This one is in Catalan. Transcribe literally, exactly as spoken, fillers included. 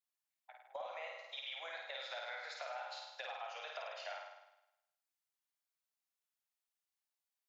Actualment hi viuen els darrers restaurants de la Masó de Talaixà.